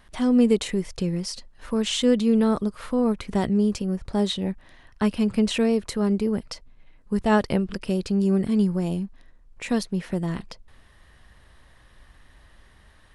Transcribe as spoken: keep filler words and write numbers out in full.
Tell me the truth, dearest, for should you not look forward to that meeting with pleasure, I can contrive to undo it, without implicating you in any way. Trust me for that.